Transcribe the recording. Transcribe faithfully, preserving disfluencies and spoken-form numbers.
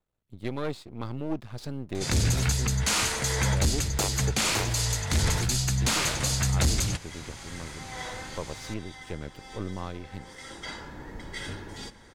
یِم ٲسۍ محموٗد حسن دیوبندی سٕنٛدۍ وسیٖلہٕ جمعیت العلماء ہِند۔